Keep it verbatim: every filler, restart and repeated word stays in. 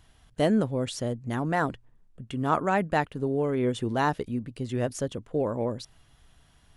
Then the horse said, "Now mount, but do not ride back to the warriors who laugh at you because you have such a poor horse."